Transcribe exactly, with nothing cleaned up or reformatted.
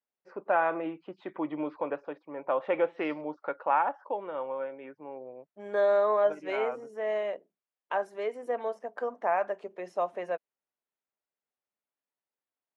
Escutar meio que tipo de música quando é só instrumental? Chega a ser música clássica ou não? Ou é mesmo Não, às variado? vezes é às vezes é música cantada que o pessoal fez a